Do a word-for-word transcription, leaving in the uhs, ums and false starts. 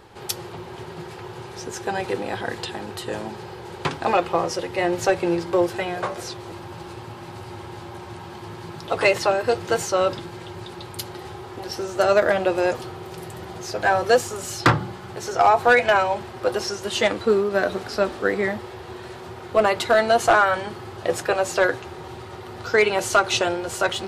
So it's going to give me a hard time too. I'm going to pause it again so I can use both hands. Okay, so I hooked this up. This is the other end of it. So now this is this is off right now, but this is the shampoo that hooks up right here. When I turn this on, it's going to start creating a suction. The suction